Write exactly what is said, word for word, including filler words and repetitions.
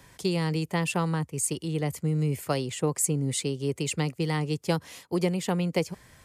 Kiállítása a Matisse életmű műfai sokszínűségét is megvilágítja, ugyanis a mintegy